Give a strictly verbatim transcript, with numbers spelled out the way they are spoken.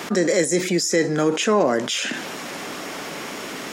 As if you said no charge.